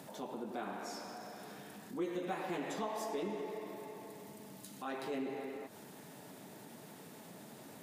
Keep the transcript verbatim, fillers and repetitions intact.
top of the balance. With the backhand topspin, I can